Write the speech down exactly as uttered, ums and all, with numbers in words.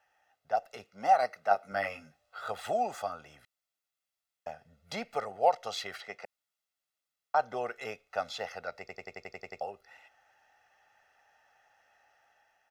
dat ik merk dat mijn gevoel van liefde uh, dieper wortels heeft gekregen. Waardoor ik kan zeggen dat ik...